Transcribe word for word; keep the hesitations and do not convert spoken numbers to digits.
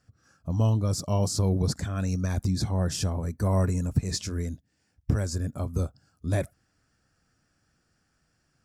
Among us also was Connie Matthews Harshaw, a guardian of history and president of the Let